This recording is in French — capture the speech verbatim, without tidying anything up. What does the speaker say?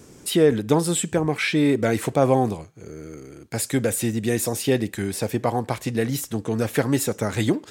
Dans un supermarché, ben, il ne faut pas vendre euh, parce que ben, c'est des biens essentiels et que ça ne fait pas partie de la liste, donc on a fermé certains rayons.